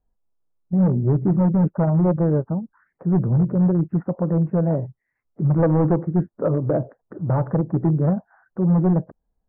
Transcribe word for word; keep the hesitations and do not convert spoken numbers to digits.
नहीं, ये चीज मैं तो स्ट्रांगली दे देता हूँ क्योंकि धोनी के अंदर इस चीज का पोटेंशियल है, मतलब वो जो किसी बात करें कीपिंग है तो मुझे लगता